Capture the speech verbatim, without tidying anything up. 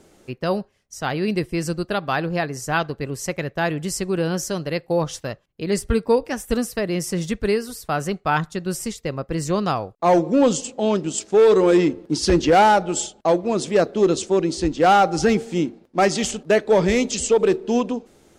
Então, saiu em defesa do trabalho realizado pelo secretário de Segurança, André Costa. Ele explicou que as transferências de presos fazem parte do sistema prisional. Alguns ônibus foram aí incendiados, algumas viaturas foram incendiadas, enfim. Mas isso decorrente, sobretudo,